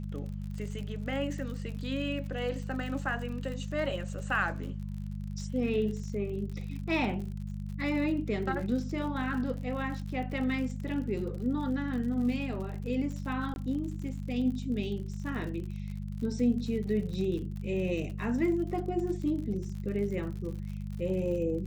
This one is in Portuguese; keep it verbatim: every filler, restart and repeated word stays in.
Se seguir bem, se não seguir, pra eles também não fazem muita diferença, sabe? Sei, sei. É, aí eu entendo. Do seu lado, eu acho que é até mais tranquilo. No, na, no meu, eles falam insistentemente, sabe? No sentido de, é, às vezes até coisas simples. Por exemplo, é,